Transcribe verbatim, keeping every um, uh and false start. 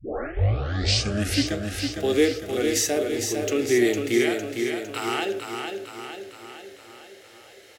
significa poder realizar el control de identidad a alto